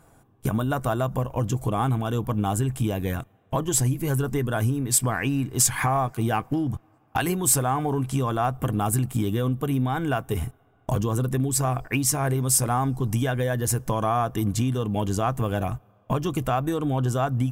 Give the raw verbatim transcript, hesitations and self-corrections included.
कि हम अल्लाह ताला पर और जो कुरान हमारे ऊपर नाजिल किया गया और जो सहीफ़े हज़रत इब्राहीम, इस्माईल, इसहाक, याकूब अलैहिमुस्सलाम और उनकी औलाद पर नाजिल किए गए उन पर ईमान लाते हैं, और जो हज़रत मूसा, ईसा अलैहिस्सलाम को दिया गया जैसे तौरात, इंजील और मौजज़ात वगैरह, और जो किताबें और मौजज़ात दी